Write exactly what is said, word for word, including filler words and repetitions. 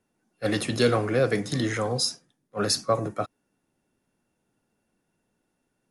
Elle étudia l'anglais avec diligence, dans l'espoir de partir.